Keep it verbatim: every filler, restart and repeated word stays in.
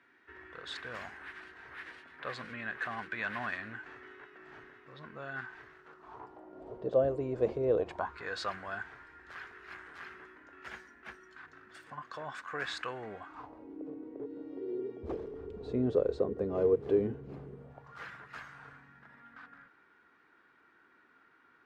But still, doesn't mean it can't be annoying. Wasn't there? Did I leave a healage back here somewhere? Fuck off, Crystal. Seems like something I would do.